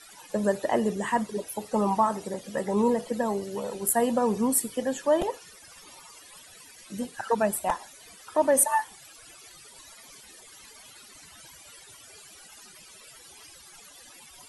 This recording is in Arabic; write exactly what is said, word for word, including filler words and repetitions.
تفضل تقلب لحد ما تفك من بعض كده، تبقى جميله كده وسايبه وجوسي كده شويه. دي ربع ساعه ربع ساعه.